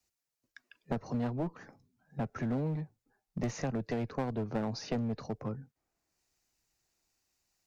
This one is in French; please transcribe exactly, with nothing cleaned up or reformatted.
La première boucle, la plus longue, dessert le territoire de Valenciennes Métropole.